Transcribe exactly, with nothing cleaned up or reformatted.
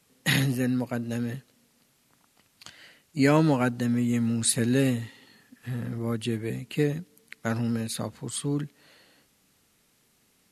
زل مقدمه یا مقدمه موصله واجبه که مرحوم صاحب اصول